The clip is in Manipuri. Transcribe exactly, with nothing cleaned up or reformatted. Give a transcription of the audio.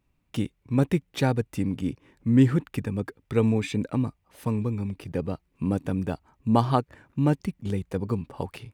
ꯀꯤ ꯃꯇꯤꯛ ꯆꯥꯕ ꯇꯤꯝꯒꯤ ꯃꯤꯍꯨꯠꯀꯤꯗꯃꯛ ꯄ꯭ꯔꯃꯣꯁꯟ ꯑꯃ ꯐꯪꯕ ꯉꯝꯈꯤꯗꯕ ꯃꯇꯝꯗ ꯃꯍꯥꯛ ꯃꯇꯤꯛ ꯂꯩꯇꯕꯒꯨꯝ ꯐꯥꯎꯈꯤ ꯫